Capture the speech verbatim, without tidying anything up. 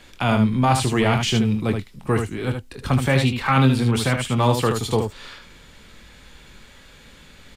um, massive reaction, like uh, confetti cannons in reception and all sorts of stuff.